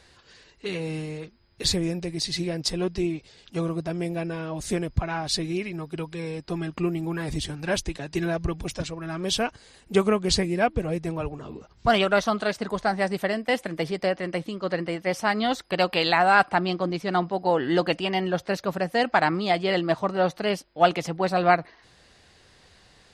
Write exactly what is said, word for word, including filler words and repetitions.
Eh, es evidente que si sigue Ancelotti, yo creo que también gana opciones para seguir y no creo que tome el club ninguna decisión drástica. Tiene la propuesta sobre la mesa, yo creo que seguirá, pero ahí tengo alguna duda. Bueno, yo creo que son tres circunstancias diferentes, treinta y siete, treinta y cinco, treinta y tres años. Creo que la edad también condiciona un poco lo que tienen los tres que ofrecer. Para mí, ayer el mejor de los tres, o al que se puede salvar